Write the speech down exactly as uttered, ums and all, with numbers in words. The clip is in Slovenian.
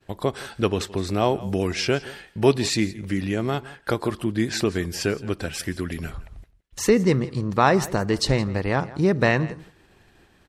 da bo spoznal boljše bodi si Viljama, kakor tudi Slovence v Trskih dolinah. sedemindvajsetega decembra je bend